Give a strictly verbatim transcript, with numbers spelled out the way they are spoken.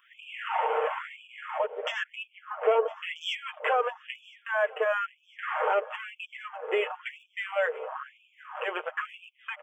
Once again, coming to you, coming to you dot com. I'm doing you, Dan Dealer. Give us a call, six